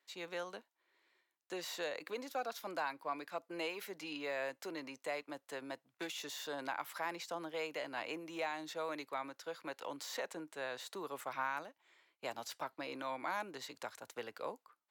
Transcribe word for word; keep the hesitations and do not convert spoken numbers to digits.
als je wilde. Dus uh, ik weet niet waar dat vandaan kwam. Ik had neven die uh, toen in die tijd met, uh, met busjes uh, naar Afghanistan reden en naar India en zo. En die kwamen terug met ontzettend uh, stoere verhalen. Ja, dat sprak me enorm aan, dus ik dacht, dat wil ik ook.